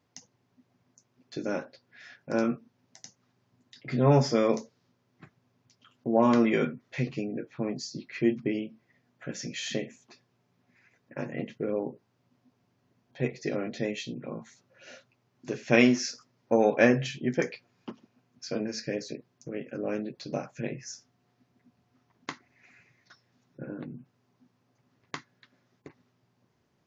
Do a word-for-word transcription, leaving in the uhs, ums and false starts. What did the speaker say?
to that. Um, you can also, while you're picking the points, you could be pressing shift and it will pick the orientation of the face or edge you pick. So in this case we, we aligned it to that face. Um,